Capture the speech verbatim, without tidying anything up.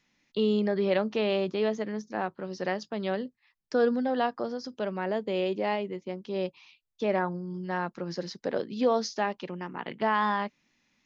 y nos dijeron que ella iba a ser nuestra profesora de español, todo el mundo hablaba cosas súper malas de ella y decían que, que era una profesora súper odiosa, que era una amargada,